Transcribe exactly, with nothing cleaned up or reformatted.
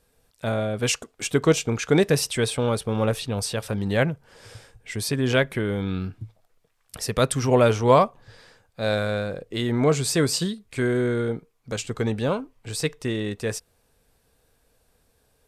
Euh, bah, je, je te coach, donc je connais ta situation à ce moment-là financière, familiale. Je sais déjà que hum, c'est pas toujours la joie. Euh, et moi, je sais aussi que bah, je te connais bien. Je sais que t'es, t'es assez